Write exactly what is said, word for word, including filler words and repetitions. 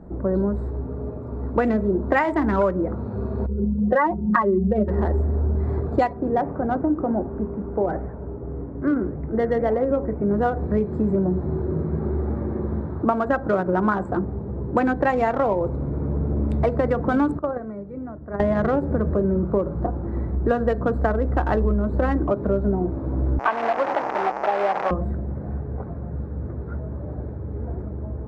Podemos, bueno, sí, trae zanahoria, trae alberjas, que aquí las conocen como pitipoas. Mm, desde ya les digo que sí nos sabe riquísimo. Vamos a probar la masa. Bueno, trae arroz. El que yo conozco de Medellín no trae arroz, pero pues no importa. Los de Costa Rica, algunos traen, otros no. A mí me gusta que no trae arroz.